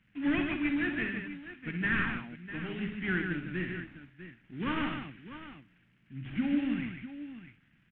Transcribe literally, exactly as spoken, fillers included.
the world that we live in. But now, the Holy Spirit does this. Love, and joy,